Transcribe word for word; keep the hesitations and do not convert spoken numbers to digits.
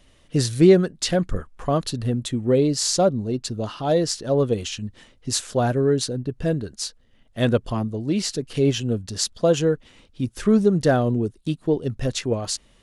His vehement temper prompted him to raise suddenly to the highest elevation his flatterers and dependents, and upon the least occasion of displeasure he threw them down with equal impetuosity.